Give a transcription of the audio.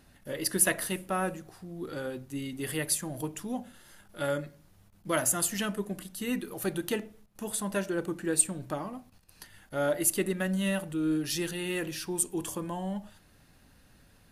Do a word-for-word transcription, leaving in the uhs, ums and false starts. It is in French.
Euh, est-ce que ça ne crée pas du coup euh, des, des réactions en retour? euh, Voilà, c'est un sujet un peu compliqué. De, en fait, de quel pourcentage de la population on parle? euh, Est-ce qu'il y a des manières de gérer les choses autrement?